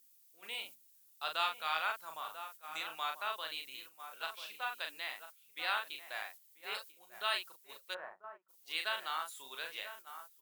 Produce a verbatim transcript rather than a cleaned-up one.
उन्हें अदाकारा थमा निर्माता बनी दी रक्षिता कन्नै ब्याह कीता है ते उंदा इक पुत्तर है जेदा नां सूरज है।